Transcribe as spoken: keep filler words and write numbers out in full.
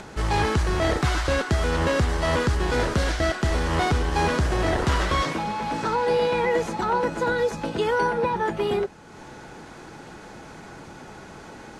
All the years, all the times, you have never been.